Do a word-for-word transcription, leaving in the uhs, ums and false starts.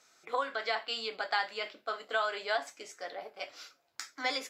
ढोल बजा के ये बता दिया कि पवित्रा और यश किस कर रहे थे। वेल